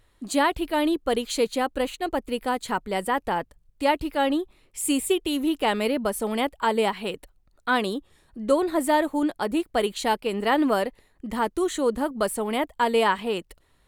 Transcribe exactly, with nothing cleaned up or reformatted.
ज्या ठिकाणी परीक्षेच्या प्रश्नपत्रिका छापल्या जातात त्या ठिकाणी सीसीटीव्ही कॅमेरे बसवण्यात आले आहेत आणि दोन हजार हून अधिक परीक्षा केंद्रांवर धातूशोधक बसवण्यात आले आहेत.